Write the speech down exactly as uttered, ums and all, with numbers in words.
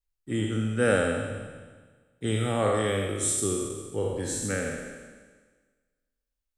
Even then, ignorance stood for this man.